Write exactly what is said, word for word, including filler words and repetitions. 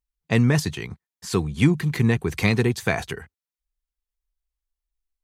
and messaging so you can connect with candidates faster.